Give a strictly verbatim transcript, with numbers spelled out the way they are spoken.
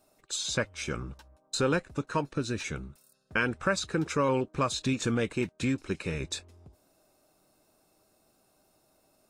section. Select the composition, and press control plus D to make it duplicate.